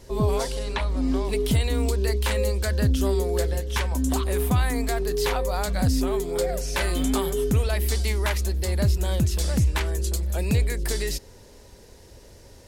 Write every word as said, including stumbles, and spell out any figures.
Oh, I can't never know. The cannon with that cannon, got that drummer with that drummer. If I ain't got the chopper, I got something with it. Hey, uh, blue like fifty racks today, that's nine to me. A nigga could get